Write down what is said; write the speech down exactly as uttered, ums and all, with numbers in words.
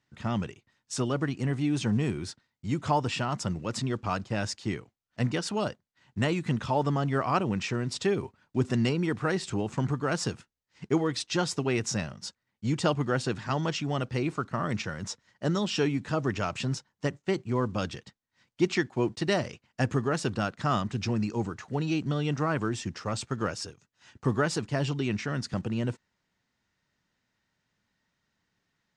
comedy, celebrity interviews, or news, you call the shots on what's in your podcast queue. And guess what? Now you can call them on your auto insurance too, with the Name Your Price tool from Progressive. It works just the way it sounds. You tell Progressive how much you want to pay for car insurance, and they'll show you coverage options that fit your budget. Get your quote today at Progressive dot com to join the over twenty-eight million drivers who trust Progressive. Progressive Casualty Insurance Company and